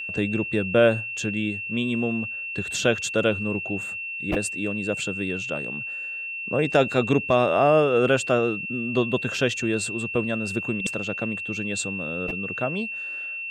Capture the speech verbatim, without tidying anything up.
tej grupie B, czyli minimum tych trzech, czterech nurków jest i oni zawsze wyjeżdżają. No i taka grupa, a reszta do, do tych sześciu jest uzupełniane zwykłymi strażakami, którzy nie są nurkami.